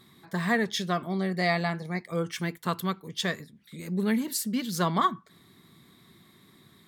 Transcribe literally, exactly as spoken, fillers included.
Her açıdan onları değerlendirmek, ölçmek, tatmak, bunların hepsi bir zaman.